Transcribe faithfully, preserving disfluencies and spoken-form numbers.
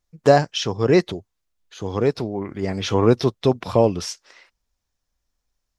ده شهرته، شهرته يعني شهرته التوب خالص.